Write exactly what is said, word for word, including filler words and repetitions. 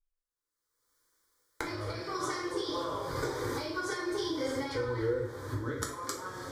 April seventeenth. April seventeenth is the day.